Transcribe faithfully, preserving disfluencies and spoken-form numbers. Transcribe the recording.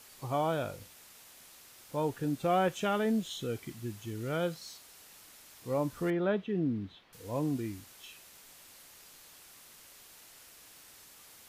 Ohio. Vulcan Tyre Challenge, Circuit de Jerez, Grand Prix Legends, Long Beach.